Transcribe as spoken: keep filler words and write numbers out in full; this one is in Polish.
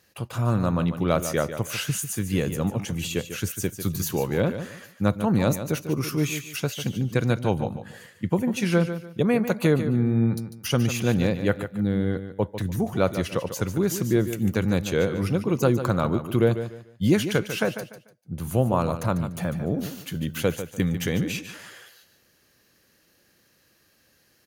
totalna manipulacja. To wszyscy wiedzą, oczywiście wszyscy w cudzysłowie, natomiast też poruszyłeś przestrzeń internetową. I powiem Ci, że ja miałem takie mm, przemyślenie, jak y, od tych dwóch lat jeszcze obserwuję sobie w internecie różnego rodzaju kanały, które jeszcze przed dwoma latami temu, czyli przed tym czymś,